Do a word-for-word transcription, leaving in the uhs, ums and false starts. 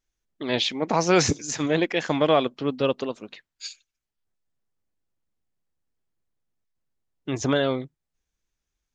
ماشي، متى حصل الزمالك اخر مره على بطوله دوري ابطال افريقيا؟ من زمان قوي.